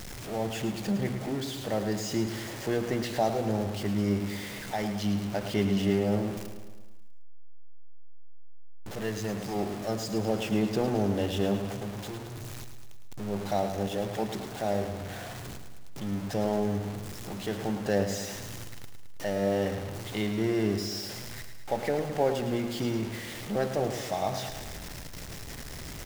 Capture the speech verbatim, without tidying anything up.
O Outlook tem um recurso para ver se foi autenticado ou não aquele I D, aquele Jean. Por exemplo, antes do Hotmail tem um nome, né? Jean. No meu caso, é Jean ponto caio. Então, o que acontece? É, eles... Qualquer um pode meio que... Não é tão fácil.